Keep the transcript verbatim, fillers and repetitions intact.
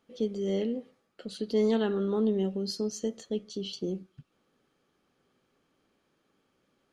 Quetzel, pour soutenir l'amendement numéro cent sept rectifié.